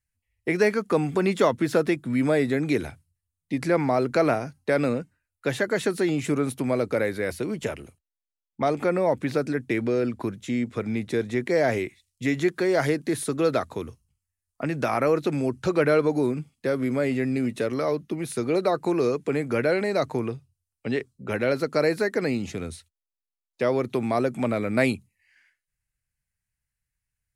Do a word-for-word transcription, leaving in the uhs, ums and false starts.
एकदा एका कंपनीच्या ऑफिसात एक विमा एजंट गेला. तिथल्या मालकाला त्यानं कशा कशाचं इन्शुरन्स तुम्हाला करायचं आहे असं विचारलं. मालकानं ऑफिसातलं टेबल, खुर्ची, फर्निचर जे काही आहे जे जे काही आहे ते सगळं दाखवलं आणि दारावरचं मोठं घड्याळ बघून त्या विमा एजंटनी विचारलं, अहो तुम्ही सगळं दाखवलं पण हे घड्याळ नाही दाखवलं, म्हणजे घड्याळाचं करायचं आहे का नाही इन्शुरन्स? त्यावर तो मालक म्हणाला, नाही,